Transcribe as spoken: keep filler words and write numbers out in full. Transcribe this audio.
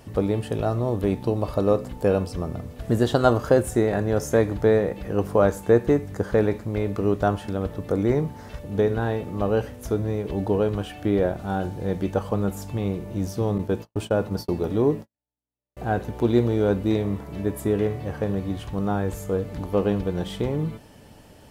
מטופלים שלנו ואיתור מחלות טרם זמנם. מזה שנה וחצי אני עוסק ברפואה אסתטית כחלק מבריאותם של המטופלים. בעיניי מראה חיצוני הוא גורם משפיע על ביטחון עצמי, איזון ותחושת מסוגלות. הטיפולים מיועדים לצעירים החל מגיל שמונה עשרה, גברים ונשים.